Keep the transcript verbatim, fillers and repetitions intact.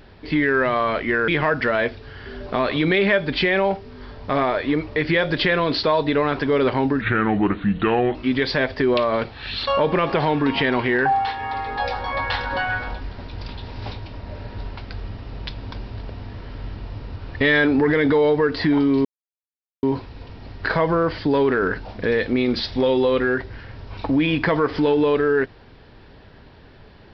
to your uh, your hard drive. Uh, you may have the channel. Uh, you, if you have the channel installed, you don't have to go to the Homebrew channel, but if you don't, you just have to uh, open up the Homebrew channel here. And we're going to go over to Cover Floater. It means flow loader. We cover flow loader.